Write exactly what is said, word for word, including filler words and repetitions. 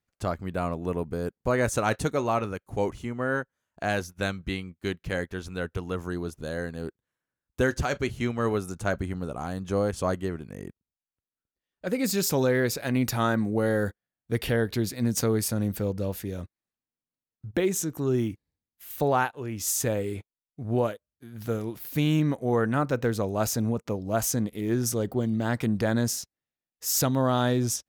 talking me down a little bit. But like I said, I took a lot of the quote humor as them being good characters, and their delivery was there, and it, their type of humor was the type of humor that I enjoy, so I gave it an eight. I think it's just hilarious anytime where the characters in It's Always Sunny in Philadelphia basically flatly say what the theme, or not that there's a lesson, what the lesson is. Like when Mac and Dennis summarize